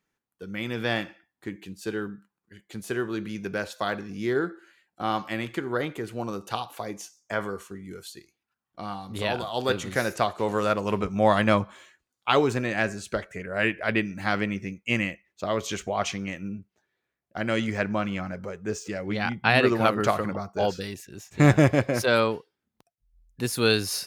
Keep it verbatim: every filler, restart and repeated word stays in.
the main event could consider considerably be the best fight of the year. Um, and it could rank as one of the top fights ever for U F C. Um, so yeah, I'll, I'll let you was... kind of talk over that a little bit more. I know I was in it as a spectator. I I didn't have anything in it, so I was just watching it. And I know you had money on it, but this, yeah, we yeah, you, I had it covered talking from about this. All bases. Yeah. So this was